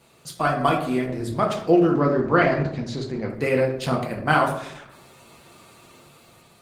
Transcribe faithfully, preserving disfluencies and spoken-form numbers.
Spy Mikey and his much older brother Brand, consisting of Data, Chunk, and Mouth,